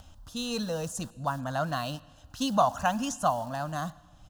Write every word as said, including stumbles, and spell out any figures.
พี่เลยสิบวันมาแล้วไหนพี่บอกครั้งที่สองแล้วนะ